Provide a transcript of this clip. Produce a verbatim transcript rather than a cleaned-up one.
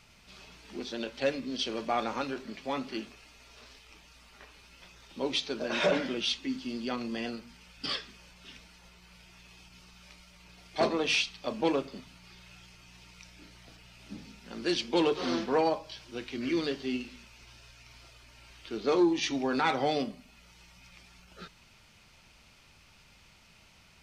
with an attendance of about one hundred twenty, most of them English-speaking young men, published a bulletin. And this bulletin brought the community to those who were not home